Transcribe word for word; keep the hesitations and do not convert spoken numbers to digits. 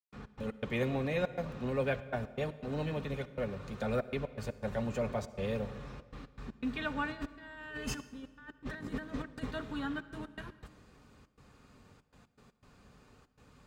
Le piden moneda, uno lo ve acá, uno mismo tiene que cogerlo, quitarlo de aquí porque se acerca mucho a los pasajeros. ¿Ven que los guardias de seguridad están transitando por el sector cuidando la seguridad?